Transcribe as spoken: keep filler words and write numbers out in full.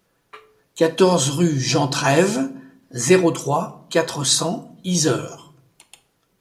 quatorze rue Jean Trève, zéro trois, quatre cents Yzeure